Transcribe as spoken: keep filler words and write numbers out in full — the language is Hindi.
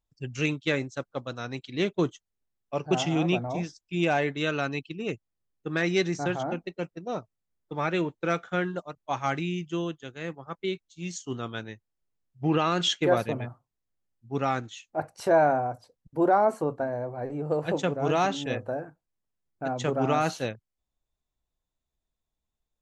ड्रिंक या इन सब का बनाने के लिए कुछ, और हाँ कुछ हाँ यूनिक बनाओ। चीज की आइडिया लाने के लिए। तो मैं ये हाँ रिसर्च हाँ। करते करते ना, तुम्हारे उत्तराखंड और पहाड़ी जो जगह है वहां पे एक चीज सुना मैंने, बुरांश के क्या बारे में। सुना? बुरांश। अच्छा अच्छा, बुरांस होता है भाई वो अच्छा बुरांस बुराश नहीं है। होता है। हाँ अच्छा बुरांस। बुरास है।